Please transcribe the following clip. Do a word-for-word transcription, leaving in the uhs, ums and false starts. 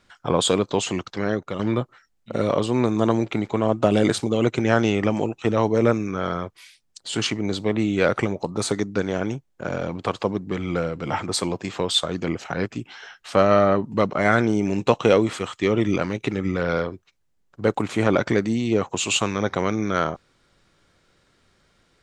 على وسائل التواصل الاجتماعي والكلام ده. مم. آه، اظن ان انا ممكن يكون عدى عليا الاسم ده، ولكن يعني لم القي له بالا. آه، السوشي بالنسبه لي اكله مقدسه جدا، يعني آه، بترتبط بال- بالاحداث اللطيفه والسعيده اللي في حياتي. فببقى يعني منتقي قوي في اختياري للاماكن اللي باكل فيها الاكله دي، خصوصا ان انا كمان